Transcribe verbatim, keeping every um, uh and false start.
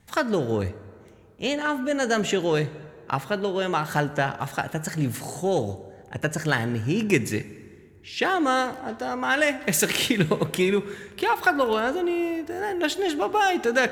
אף אחד לא רואה. אין אף בן אדם שרואה. אף אחד לא רואה מה אכלת, אף אחד, אתה צריך לבחור, אתה צריך להנהיג את זה. שמה אתה מעלה עשר קילו, כאילו, כי אף אחד לא רואה, אז אני, אתה יודע, נשנש בבית, אתה יודע,